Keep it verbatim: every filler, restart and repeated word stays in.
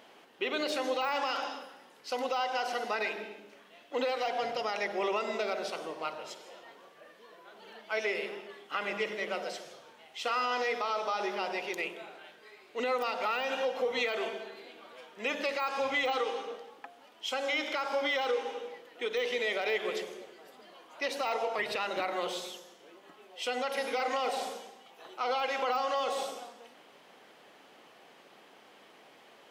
विभिन्न समुदायमा समुदायका छन् भने उनीहरूलाई पनि तपाईँहरूले गोलबन्द गर्न सक्नु पर्दछ। अहिले हामी देख्ने गर्दछौँ सानै बालबालिकादेखि नै उनीहरूमा गायनको खुबीहरू, नृत्यका खुबीहरू, सङ्गीतका खुबीहरू त्यो देखिने गरेको छ। त्यस्ताहरूको पहिचान गर्नुहोस्, सङ्गठित गर्नुहोस्, अगाडि बढाउनुहोस्।